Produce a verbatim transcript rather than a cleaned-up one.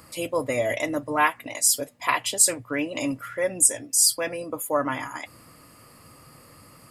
table there in the blackness with patches of green and crimson swimming before my eyes.